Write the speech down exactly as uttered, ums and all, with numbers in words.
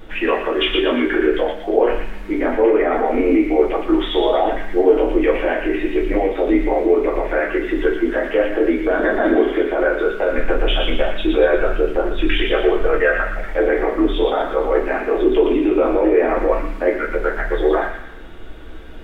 fiatal és hogyan működött akkor. Igen, valójában mindig voltak plusz órák, voltak ugye a felkészítők nyolcadikban, voltak a felkészítők tizenkettedikben, de nem volt kötelező, természetesen minden szülő eldöntöttem, szüksége volt, hogy ezek a plusz órákra vagy nem. De az utóbbi időben valójában megvettek ezeknek az órák.